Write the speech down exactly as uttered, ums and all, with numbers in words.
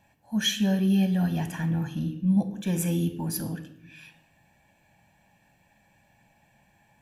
هوشیاری لایتناهی، معجزه‌ای بزرگ.